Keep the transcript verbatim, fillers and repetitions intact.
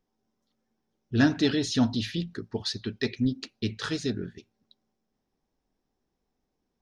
L'intérêt scientifique pour cette technique est très élevé.